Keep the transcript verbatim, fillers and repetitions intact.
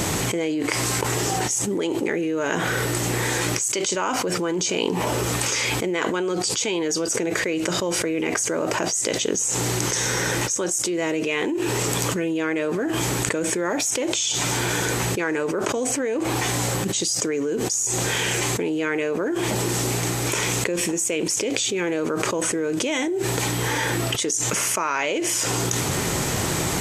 and then you link or you uh, stitch it off with one chain. And that one little chain is what's going to create the hole for your next row of puff stitches. So let's do that again. We're going to yarn over, go through our stitch, yarn over, pull through, which is three loops. We're going to yarn over, go through the same stitch, yarn over, pull through again, which is five.